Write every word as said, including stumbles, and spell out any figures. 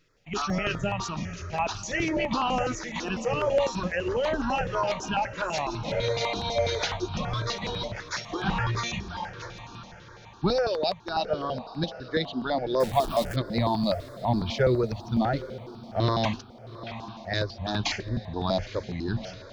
Get your hands on some Popsini Buzz, and it's all over at learn hot dogs dot com. Well, I've got um, Mister Jason Brown with Love Hot Dog Company on the on the show with us tonight, um, as has been for the last couple of years.